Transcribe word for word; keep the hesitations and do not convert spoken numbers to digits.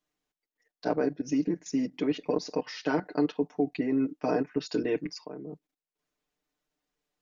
Dabei besiedelt sie durchaus auch stark anthropogen beeinflusste Lebensräume.